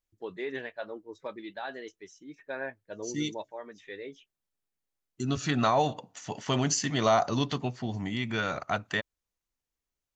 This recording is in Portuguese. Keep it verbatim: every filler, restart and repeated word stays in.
poderes, né? Cada um com sua habilidade, né, específica, né? Cada um Sim. de uma forma diferente. E no final foi muito similar. Luta com formiga, até